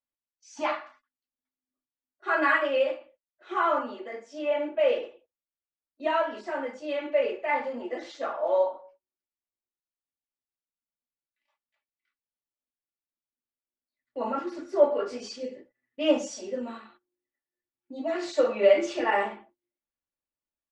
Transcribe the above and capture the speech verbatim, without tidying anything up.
下，靠哪里？靠你的肩背，腰以上的肩背，带着你的手，我们不是做过这些练习的吗？你把手圆起来，